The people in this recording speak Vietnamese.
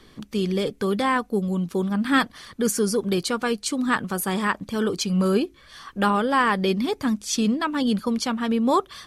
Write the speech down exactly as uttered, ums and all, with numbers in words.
Tỷ lệ tối đa của nguồn vốn ngắn hạn được sử dụng để cho vay trung hạn và dài hạn theo lộ trình mới. Đó là đến hết tháng chín năm hai nghìn không trăm hai mươi mốt